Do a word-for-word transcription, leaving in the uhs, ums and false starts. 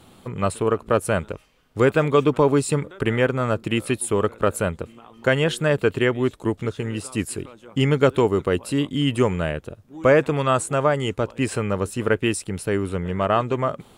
на сорок процентов. В этом году повысим примерно на тридцать-сорок процентов. Конечно, это требует крупных инвестиций, и мы готовы пойти и идем на это. Поэтому на основании подписанного с Европейским Союзом меморандума